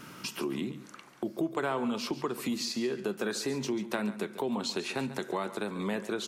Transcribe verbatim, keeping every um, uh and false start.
construir ocuparà una superfície de tres-cents vuitanta coma seixanta-quatre metres